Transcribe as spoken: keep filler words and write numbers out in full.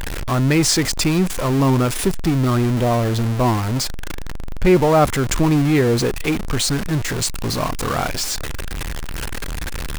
On May sixteenth, a loan of fifty million dollars in bonds, payable after twenty years at eight percent interest, was authorized.